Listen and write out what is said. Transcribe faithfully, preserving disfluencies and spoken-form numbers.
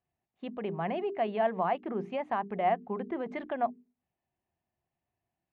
இப்படி மனைவி கையால் வாய்க்கு ருசியா சாப்பிட கொடுத்து வச்சிருக்கணும்.